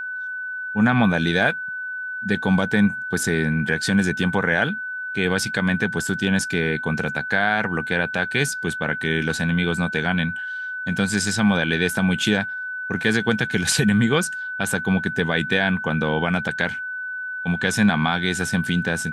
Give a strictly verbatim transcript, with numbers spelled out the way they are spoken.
una modalidad de combate en, pues en reacciones de tiempo real, que básicamente pues tú tienes que contraatacar, bloquear ataques, pues para que los enemigos no te ganen. Entonces esa modalidad está muy chida, porque haz de cuenta que los enemigos hasta como que te baitean cuando van a atacar, como que hacen amagues, hacen fintas.